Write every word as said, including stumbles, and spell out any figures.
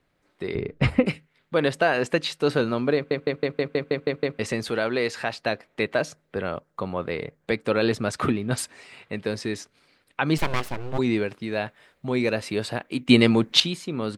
Este, bueno, está, está chistoso el nombre. Es censurable, es hashtag tetas, pero como de pectorales masculinos. Entonces, a mí se me hace muy divertida, muy graciosa y tiene muchísimos